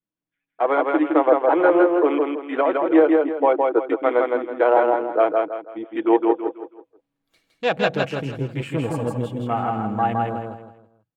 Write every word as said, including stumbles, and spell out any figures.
Aber natürlich mal was anderes und, und die Leute hier, die freuen, das sieht man natürlich daran, wie viel Lob. Ja, Blattplatsch finde ich wirklich schön. Das erinnert mich immer an meine